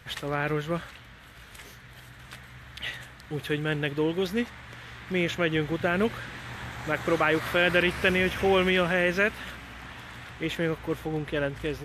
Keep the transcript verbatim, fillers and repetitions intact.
Most a városba. Úgyhogy mennek dolgozni. Mi is megyünk utánuk. Megpróbáljuk felderíteni, hogy hol mi a helyzet. És még akkor fogunk jelentkezni.